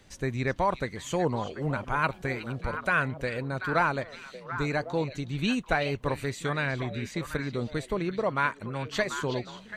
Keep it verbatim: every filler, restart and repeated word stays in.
Queste di report che sono una parte importante e naturale dei racconti di vita e professionali di Siffrido in questo libro, ma non c'è solo